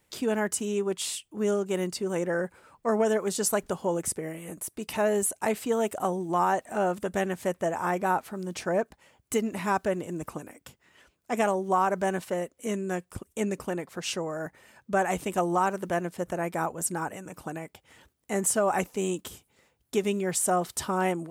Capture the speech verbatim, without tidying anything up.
Q N R T, which we'll get into later, or whether it was just like the whole experience, because I feel like a lot of the benefit that I got from the trip didn't happen in the clinic. I got a lot of benefit in the in the clinic for sure, but I think a lot of the benefit that I got was not in the clinic. And so I think giving yourself time